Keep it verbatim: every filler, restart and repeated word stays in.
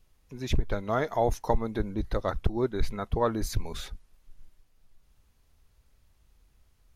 sich mit der neu aufkommenden Literatur des Naturalismus.